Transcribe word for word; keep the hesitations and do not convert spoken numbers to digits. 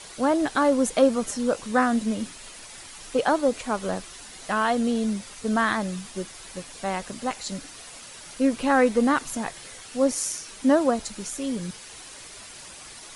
When I was able to look round me, the other traveller, I mean the man with the fair complexion, who carried the knapsack, was nowhere to be seen.